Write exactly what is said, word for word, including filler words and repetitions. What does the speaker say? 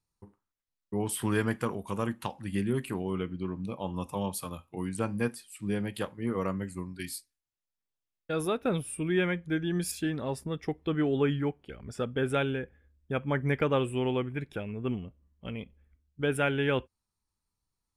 O sulu yemekler o kadar tatlı geliyor ki o öyle bir durumda anlatamam sana. O yüzden net sulu yemek yapmayı öğrenmek zorundayız. Ya zaten sulu yemek dediğimiz şeyin aslında çok da bir olayı yok ya. Mesela bezelye yapmak ne kadar zor olabilir ki, anladın mı? Hani bezelyeyi at.